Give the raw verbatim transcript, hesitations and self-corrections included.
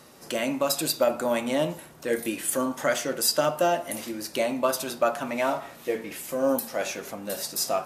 gangbusters about going in, there'd be firm pressure to stop that, and if he was gangbusters about coming out, there'd be firm pressure from this to stop